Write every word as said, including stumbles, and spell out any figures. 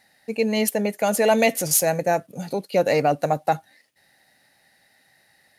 niistä, mitkä on siellä metsässä ja mitä tutkijat ei välttämättä